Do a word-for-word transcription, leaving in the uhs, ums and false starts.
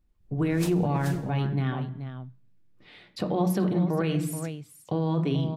where you are right now. To also embrace all the